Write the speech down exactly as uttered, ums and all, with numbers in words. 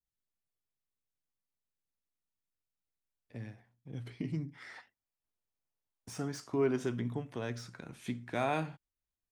É, é bem. São escolhas, é bem complexo, cara. Ficar.